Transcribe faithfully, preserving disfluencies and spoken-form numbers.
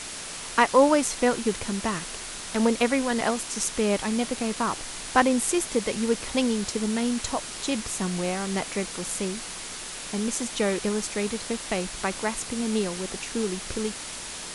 I always felt you'd come back, and when everyone else despaired, I never gave up, but insisted that you were clinging to the main-top jib somewhere on that dreadful sea." And Missus Joe illustrated her faith by grasping a meal with a truly pili